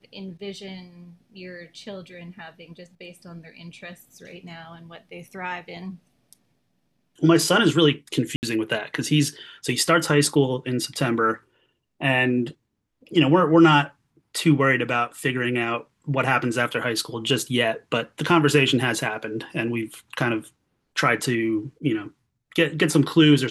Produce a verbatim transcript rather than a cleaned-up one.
envision your children having just based on their interests right now and what they thrive in? Well, my son is really confusing with that because he's so he starts high school in September, and you know we're we're not too worried about figuring out what happens after high school just yet, but the conversation has happened, and we've kind of tried to you know get get some clues or